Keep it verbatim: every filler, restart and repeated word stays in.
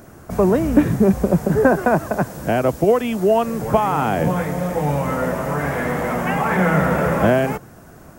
I believe. At a forty-one five. And